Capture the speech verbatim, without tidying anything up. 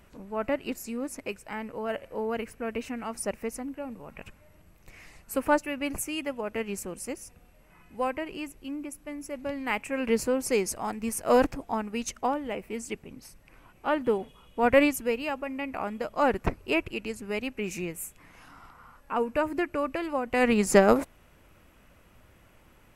water, its use ex and over over exploitation of surface and groundwater. So first we will see the water resources. Water is indispensable natural resources on this earth on which all life is depends. Although water is very abundant on the earth, yet it is very precious. Out of the total water reserve,